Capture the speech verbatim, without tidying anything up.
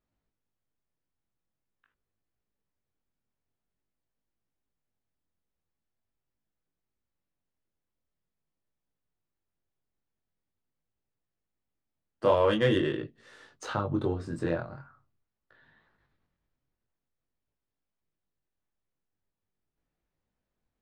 对啊，应该也差不多是这样啊。